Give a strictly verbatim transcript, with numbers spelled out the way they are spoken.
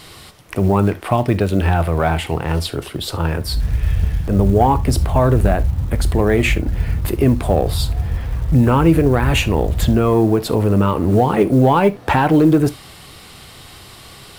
the one that probably doesn't have a rational answer through science. And the walk is part of that exploration, the impulse, not even rational, to know what's over the mountain. Why, why paddle into the